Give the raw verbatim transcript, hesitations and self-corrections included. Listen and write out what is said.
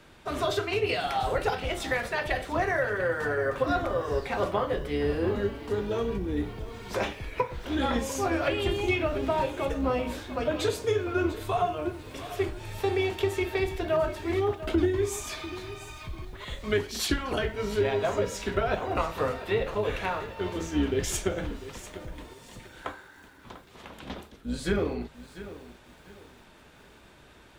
On social media, we're talking Instagram, Snapchat, Twitter. Whoa, Calabunga, dude. We're lonely. Please. I just need a like on my, my... I just need a little follow. Send me a kissy face to know it's real. Please. Make sure you like this video. Yeah, that was good. That went on for a bit. Holy cow. And we'll see you next time. Zoom. Zoom.